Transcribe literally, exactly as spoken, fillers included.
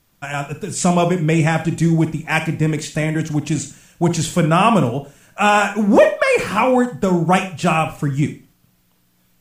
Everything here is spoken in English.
Uh, some of it may have to do with the academic standards, which is which is phenomenal. Uh, what made Howard the right job for you?